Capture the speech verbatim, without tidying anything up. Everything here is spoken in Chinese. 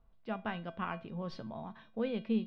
要办一个 party 或什么啊，我也可以